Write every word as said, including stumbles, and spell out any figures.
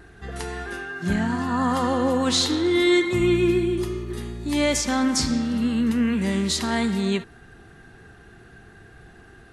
要是你也像情人善意